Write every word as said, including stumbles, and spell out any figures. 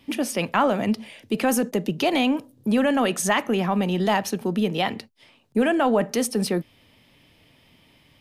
interesting element because at the beginning, you don't know exactly how many laps it will be in the end. You don't know what distance you're